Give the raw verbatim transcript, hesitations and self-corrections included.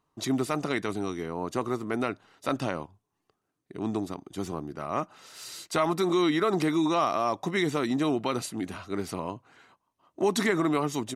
지금도 산타가 있다고 생각해요. 저 그래서 맨날 산타요. 운동삼 죄송합니다. 자, 아무튼 그 이런 개그가 아, 코빅에서 인정을 못 받았습니다. 그래서 어떻게 그러면 할 수 없지.